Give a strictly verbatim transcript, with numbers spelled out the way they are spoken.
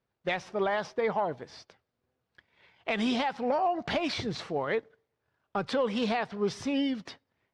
That's the last day harvest. And he hath long patience for it, until he hath received